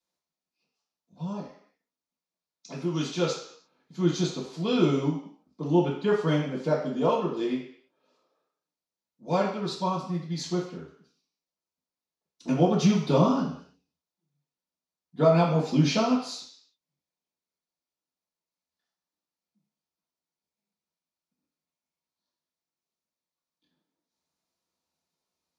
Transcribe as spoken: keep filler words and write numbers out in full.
Why? If it was just if it was just a flu, but a little bit different and affected the elderly, why did the response need to be swifter? And what would you have done? Gotten out more flu shots?